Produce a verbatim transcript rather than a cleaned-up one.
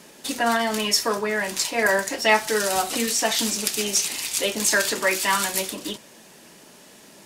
Keep an eye on these for wear and tear, because after a few sessions with these, they can start to break down and they can eat.